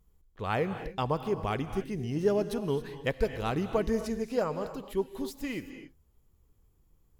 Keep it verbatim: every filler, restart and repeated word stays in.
Client আমাকে বাড়ি থেকে নিয়ে যাওয়ার জন্য একটা গাড়ি পাঠিয়েছে দেখে আমার তো চক্ষুস্থির।